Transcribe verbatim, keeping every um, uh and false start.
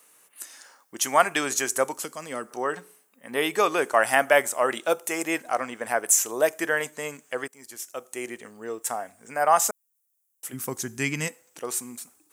What you want to do is just double click on the artboard. And there you go. Look, our handbag's already updated. I don't even have it selected or anything. Everything's just updated in real time. Isn't that awesome? Hopefully you folks are digging it. Throw some